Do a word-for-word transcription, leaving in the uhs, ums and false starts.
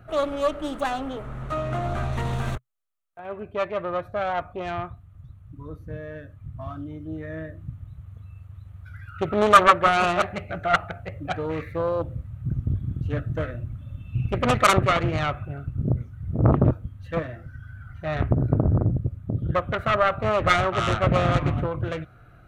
के लिए की जाएंगी। गायों की क्या क्या व्यवस्था है आपके यहाँ? बहुत से पानी भी है। कितनी लगभग गाय है? दो सौ छिहत्तर है। कितने कर्मचारी हैं आपके यहाँ? छः छः। डॉक्टर साहब आते हैं, गायों को देखा गया है कि चोट लगी